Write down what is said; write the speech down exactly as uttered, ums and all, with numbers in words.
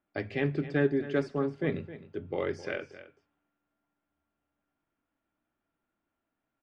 "I came to tell you just one thing," the boy said.